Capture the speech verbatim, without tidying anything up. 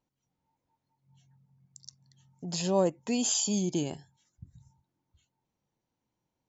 джой ты сири